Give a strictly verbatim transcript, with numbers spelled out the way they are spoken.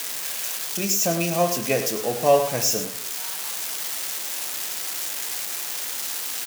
Please tell me how to get to Opal Crescent.